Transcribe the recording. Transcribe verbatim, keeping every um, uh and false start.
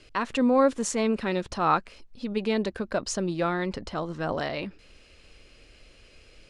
After more of the same kind of talk, he began to cook up some yarn to tell the valet.